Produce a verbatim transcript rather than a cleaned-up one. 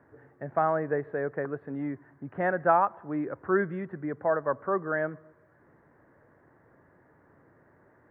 And finally, they say, okay, listen, you, you can adopt. We approve you to be a part of our program.